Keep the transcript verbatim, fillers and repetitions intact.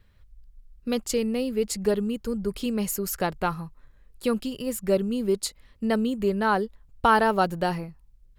ਮੈਂ ਚੇਨਈ ਵਿੱਚ ਗਰਮੀ ਤੋਂ ਦੁਖੀ ਮਹਿਸੂਸ ਕਰਦਾ ਹਾਂ ਕਿਉਂਕਿ ਇਸ ਗਰਮੀ ਵਿੱਚ ਨਮੀ ਦੇ ਨਾਲ ਪਾਰਾ ਵੱਧਦਾ ਹੈ।